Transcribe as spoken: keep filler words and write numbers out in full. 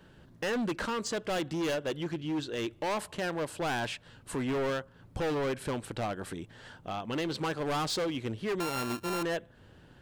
and the concept idea that you could use a off-camera flash for your Polaroid film photography. Uh, my name is Michael Rosso. You can hear me on the internet